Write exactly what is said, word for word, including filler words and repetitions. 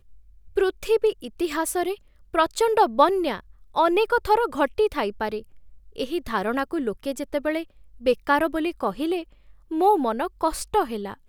ପୃଥିବୀ ଇତିହାସରେ ପ୍ରଚଣ୍ଡ ବନ୍ୟା ଅନେକ ଥର ଘଟିଥାଇପାରେ, ଏହି ଧାରଣାକୁ ଲୋକେ ଯେତେବେଳେ ବେକାର ବୋଲି କହିଲେ, ମୋ ମନ କଷ୍ଟ ହେଲା।